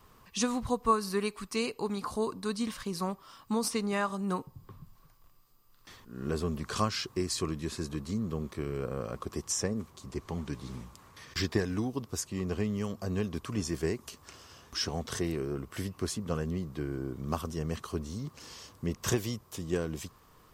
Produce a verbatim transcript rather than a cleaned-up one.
Je vous propose de l'écouter au micro d'Odile Frison, Monseigneur No. La zone du crash est sur le diocèse de Digne, donc euh, à côté de Seine, qui dépend de Digne. J'étais à Lourdes parce qu'il y a une réunion annuelle de tous les évêques. Je suis rentré euh, le plus vite possible dans la nuit de mardi à mercredi, mais très vite, il y a le